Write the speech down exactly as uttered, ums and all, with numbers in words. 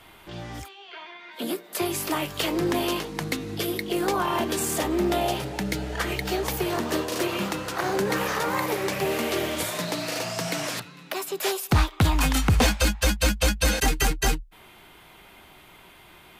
You taste like candy. Eat you are this Sunday. I can feel the beat on my heart and beats. 'Cause you taste like candy.